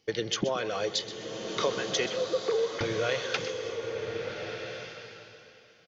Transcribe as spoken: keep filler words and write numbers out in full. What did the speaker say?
Within Twilight commented, do they?